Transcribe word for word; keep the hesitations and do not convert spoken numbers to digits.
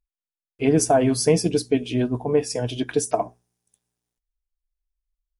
Ele saiu sem se despedir do comerciante de cristal.